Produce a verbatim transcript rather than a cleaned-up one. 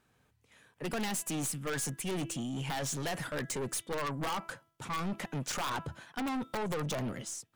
Riconesti's versatility has led her to explore rock, punk, and trap, among other genres.